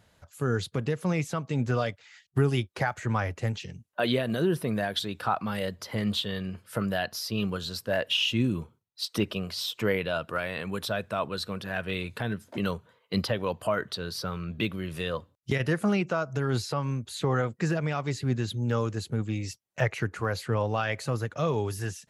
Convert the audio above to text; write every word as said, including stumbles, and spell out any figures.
first, but definitely something to like really capture my attention. Uh, yeah, another thing that actually caught my attention from that scene was just that shoe sticking straight up, right? And which I thought was going to have a kind of, you know, integral part to some big reveal. Yeah, definitely thought there was some sort of, because I mean, obviously we just know this movie's extraterrestrial like, so I was like, oh, is this